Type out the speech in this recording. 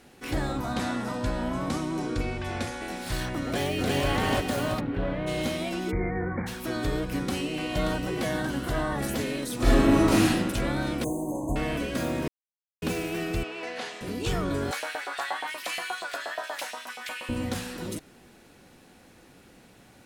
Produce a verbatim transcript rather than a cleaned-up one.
Come on home, baby, I don't blame you for looking me up and down across this road, trying to get on me. You look like you love me.